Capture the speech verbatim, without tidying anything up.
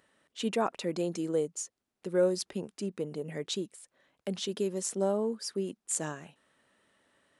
She dropped her dainty lids, the rose pink deepened in her cheeks, and she gave a slow, sweet sigh.